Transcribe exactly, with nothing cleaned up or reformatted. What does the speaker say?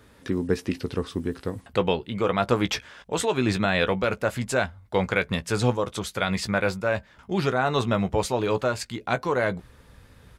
bez týchto troch subjektov. To bol Igor Matovič. Oslovili sme aj Roberta Fica, konkrétne cez hovorcu strany Smer es dé. Už ráno sme mu poslali otázky, ako reaguje.